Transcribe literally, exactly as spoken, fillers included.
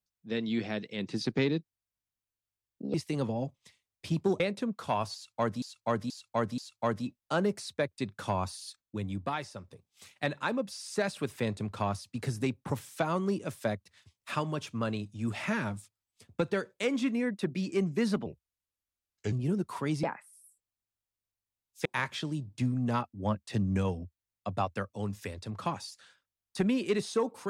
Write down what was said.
than you had anticipated? This thing of all, people, phantom costs are these, are these, are these, are the unexpected costs when you buy something. And I'm obsessed with phantom costs because they profoundly affect how much money you have, but they're engineered to be invisible. And you know the crazy? Yes. They actually do not want to know about their own phantom costs. To me, it is so crazy.